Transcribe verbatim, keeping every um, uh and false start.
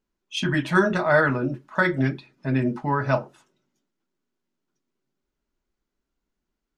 She returned to Ireland pregnant and in poor health.